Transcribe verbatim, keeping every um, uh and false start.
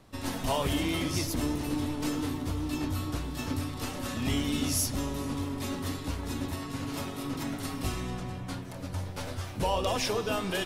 О Иисус, نیست بالا شدم به